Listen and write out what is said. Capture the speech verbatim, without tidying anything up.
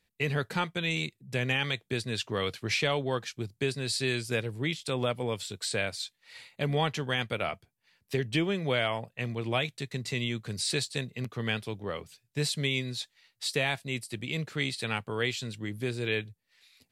In her company, Dynamic Business Growth, Rochelle works with businesses that have reached a level of success and want to ramp it up. They're doing well and would like to continue consistent incremental growth. This means staff needs to be increased and operations revisited.